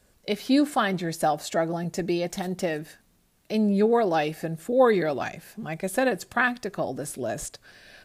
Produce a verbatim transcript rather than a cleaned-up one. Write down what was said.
If you find yourself struggling to be attentive in your life and for your life, like I said, it's practical, this list,